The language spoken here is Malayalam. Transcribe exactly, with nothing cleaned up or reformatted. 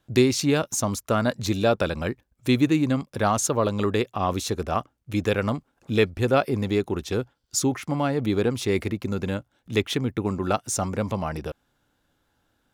ദേശീയ, സംസ്ഥാന, ജില്ലാ തലങ്ങൾ വിവിധയിനം രാസവളങ്ങളുടെ ആവശ്യകത, വിതരണം, ലഭ്യത എന്നിവയെക്കുറിച്ച് സൂക്ഷ്മമായ വിവരം ശേഖരിക്കുന്നതിന് ലക്ഷ്യമിട്ടുകൊണ്ടുള്ള സംരംഭമാണിത്.